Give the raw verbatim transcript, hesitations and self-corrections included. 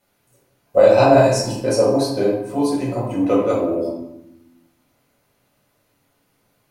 Weil Hanna es nicht besser wusste, fuhr sie den Computer wieder hoch.